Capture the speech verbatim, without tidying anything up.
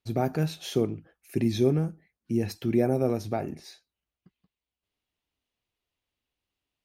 Les vaques són frisona i asturiana de les Valls.